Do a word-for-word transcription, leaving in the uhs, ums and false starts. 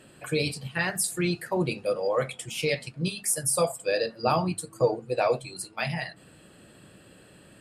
I created hands free coding dot org to share techniques and software that allow me to code without using my hand.